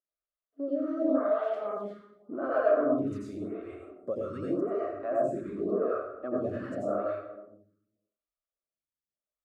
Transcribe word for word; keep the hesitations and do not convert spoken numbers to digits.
But LinkedIn has the glue, and when that's like